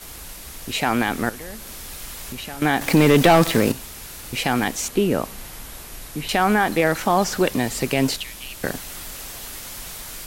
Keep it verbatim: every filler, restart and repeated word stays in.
You shall not murder. You shall not commit adultery. You shall not steal. You shall not bear false witness against your neighbor.